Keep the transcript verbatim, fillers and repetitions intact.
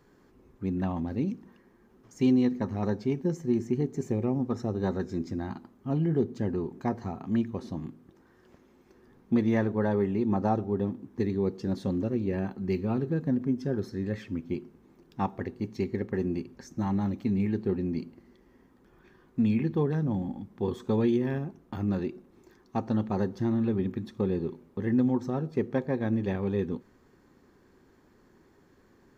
విన్నావా మరి? సీనియర్ కథా రచయిత శ్రీ సిహెచ్ శివరామప్రసాద్ గారు రచించిన అల్లుడొచ్చాడు కథ మీకోసం. మిర్యాలగూడ వెళ్ళి మదార్గూడెం తిరిగి వచ్చిన సుందరయ్య దిగాలుగా కనిపించాడు శ్రీలక్ష్మికి. అప్పటికి చీకటి పడింది. స్నానానికి నీళ్లు తోడింది. నీళ్లు తోడాను, పోసుకోవయ్యా అన్నది. అతను పరధ్యానంలో వినిపించుకోలేదు. రెండు మూడు సార్లు చెప్పాక కానీ లేవలేదు.